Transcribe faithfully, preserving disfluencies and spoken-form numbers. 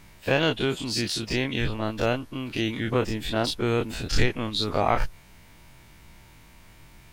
Ferner dürfen sie zudem ihre Mandanten gegenüber den Finanzbehörden vertreten und sogar acht